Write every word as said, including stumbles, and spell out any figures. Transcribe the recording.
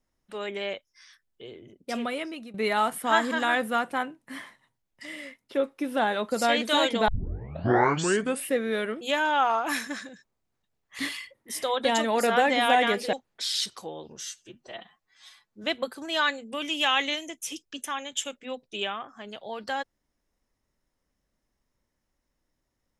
böyle e, Ya ke- Miami gibi ya sahiller zaten çok güzel. O kadar şey de güzel öyle ki ben Maya'yı da olmuşsundur. seviyorum. Ya işte orada Yani çok güzel orada güzel geçer. değerlendir. Çok şık olmuş bir de. Ve bakımlı, yani böyle yerlerinde tek bir tane çöp yoktu ya. Hani orada